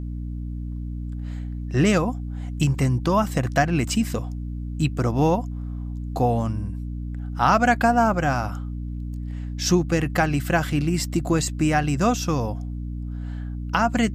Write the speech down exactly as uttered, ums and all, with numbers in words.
Leo intentó acertar el hechizo y probó con abracadabra, supercalifragilístico espialidoso, abre